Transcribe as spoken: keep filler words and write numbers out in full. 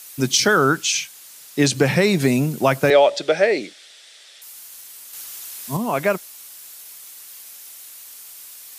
the church is behaving like they ought to behave. Oh, I got to...